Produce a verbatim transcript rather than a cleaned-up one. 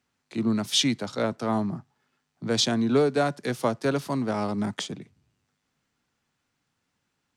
כאילו נפשית אחרי הטראומה, ושאני לא יודעת איפה הטלפון והארנק שלי.